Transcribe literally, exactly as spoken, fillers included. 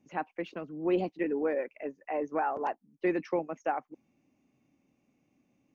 health professionals, we have to do the work as, as well, like do the trauma stuff.